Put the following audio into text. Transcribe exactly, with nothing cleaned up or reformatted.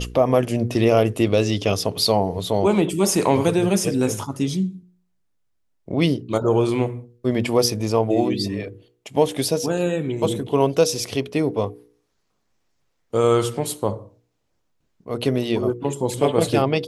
pas mal d'une télé-réalité basique, hein, sans, sans, Ouais, sans- mais tu vois, c'est en sans vrai de vrai, c'est de la explication. stratégie, Oui, malheureusement. oui, mais tu vois, c'est des embrouilles. Et C'est... Tu penses que ça, c'est- ouais, tu penses que mais koh c'est scripté ou pas? euh, je pense pas. Ok, mais euh, Honnêtement, je pense tu pas penses pas parce qu'il y a un que mec